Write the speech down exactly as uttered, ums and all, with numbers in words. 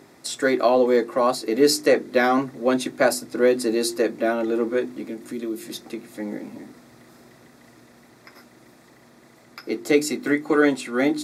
straight all the way across. It is stepped down. Once you pass the threads, it is stepped down a little bit. You can feel it if you stick your finger in here. It takes a three quarter inch wrench